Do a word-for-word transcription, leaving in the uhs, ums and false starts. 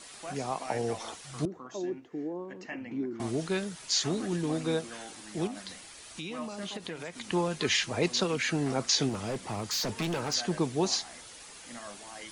ja auch Buchautor, Biologe, Zoologe und ehemaliger Direktor des Schweizerischen Nationalparks. Sabine, hast du gewusst,